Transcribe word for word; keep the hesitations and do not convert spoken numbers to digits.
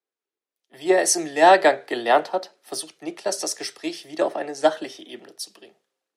Wie er es im Lehrgang gelernt hat, versucht Niklas, das Gespräch wieder auf eine sachliche Ebene zu bringen.